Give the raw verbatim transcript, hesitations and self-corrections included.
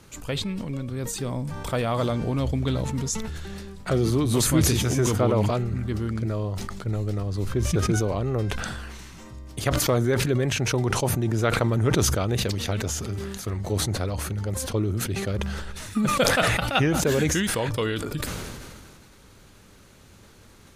sprechen. Und wenn du jetzt hier drei Jahre lang ohne rumgelaufen bist, also so, so fühlt sich das jetzt gerade auch an. Gewöhnen. Genau, genau, genau. So fühlt sich das jetzt auch an. Und ich habe zwar sehr viele Menschen schon getroffen, die gesagt haben, man hört das gar nicht, aber ich halte das äh, zu einem großen Teil auch für eine ganz tolle Höflichkeit. Hilft aber nichts.